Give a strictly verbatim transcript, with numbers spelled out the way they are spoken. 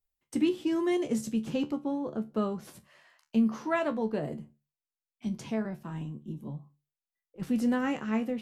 To be human is to be capable of both incredible good and terrifying evil. If we deny either